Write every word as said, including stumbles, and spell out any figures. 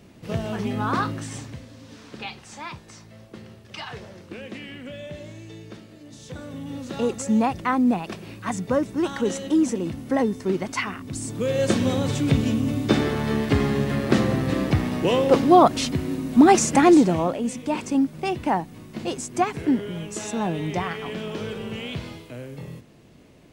On your marks, get set, go! It's neck and neck as both liquids easily flow through the taps. But watch, my Standard Oil is getting thicker. It's definitely slowing down.